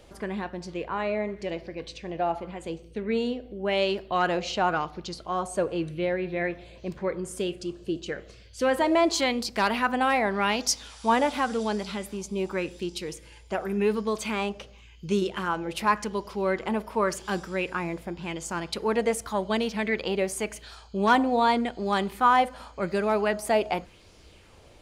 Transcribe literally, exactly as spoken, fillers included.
What's going to happen to the iron? Did I forget to turn it off? It has a three-way auto shut-off, which is also a very, very important safety feature. So as I mentioned, got to have an iron, right? Why not have the one that has these new great features? That removable tank, the um, retractable cord, and of course, a great iron from Panasonic. To order this, call one eight hundred, eight oh six, one one one five or go to our website at